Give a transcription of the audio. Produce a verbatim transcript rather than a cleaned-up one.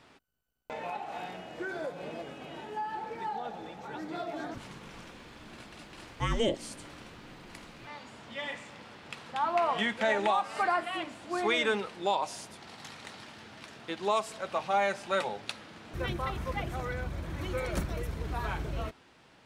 Lost. Yes. U K lost. Sweden lost. It lost at the highest level.